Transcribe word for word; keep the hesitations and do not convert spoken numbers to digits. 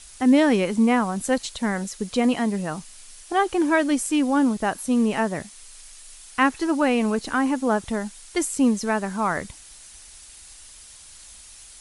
Amelia is now on such terms with Jenny Underhill that I can hardly see one without seeing the other. After the way in which I have loved her, this seems rather hard.